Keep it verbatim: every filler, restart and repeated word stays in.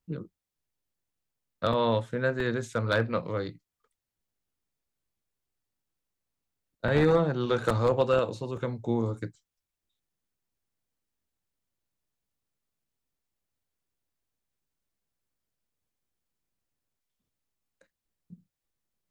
اه، في نادي لسه ملعبنا قريب. ايوه، اللي كهربا ضيع قصاده كام كوره كده.